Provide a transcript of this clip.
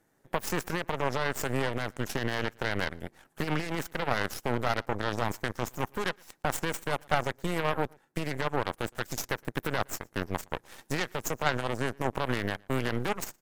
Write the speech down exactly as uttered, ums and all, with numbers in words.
По всей стране продолжается веерное отключение электроэнергии. В Кремле не скрывают, что удары по гражданской инфраструктуре – последствия отказа Киева от переговоров, то есть практически от капитуляции перед Москвой. Директор Центрального разведывательного управления Уильям Бёрнс